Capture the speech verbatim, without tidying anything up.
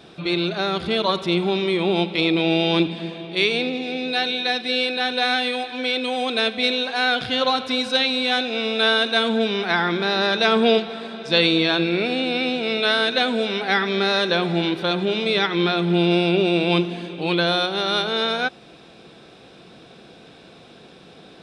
بالآخرة هم يوقنون إن الذين لا يؤمنون بالآخرة زينا لهم أعمالهم زينا لهم أعمالهم فهم يعمهون أولئك